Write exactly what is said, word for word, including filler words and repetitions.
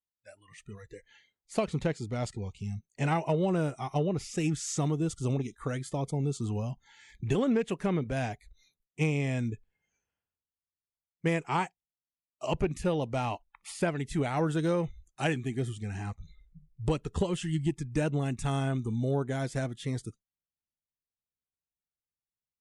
that little spiel right there. Let's talk some Texas basketball, Cam. And I, I want to I want to save some of this because I want to get Craig's thoughts on this as well. Dillon Mitchell coming back, and man, I up until about seventy-two hours ago, I didn't think this was going to happen. But the closer you get to deadline time, the more guys have a chance to